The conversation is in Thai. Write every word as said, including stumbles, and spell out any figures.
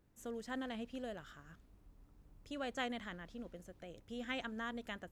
โซลูชันอะไรให้พี่เลยเหรอคะพี่ไว้ใจในฐานะที่หนูเป็นสเตทพี่ให้อำนาจในการตัด